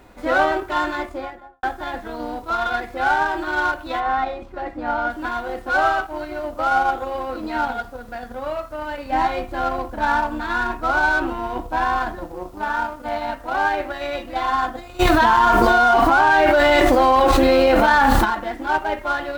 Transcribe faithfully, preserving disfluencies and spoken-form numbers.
Сёнка на сено сажу поросенок, яйцко снес на высокую гору, нес тут без руку, яйцо украв, на кому паду клав, слепой выглядывал, глухой выслушивал, а без ногой полю